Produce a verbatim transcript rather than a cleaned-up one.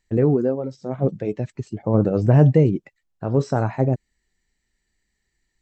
الحلو ده، ولا الصراحة بقيت أفكس الحوار ده، أصل ده هتضايق. هبص على حاجة.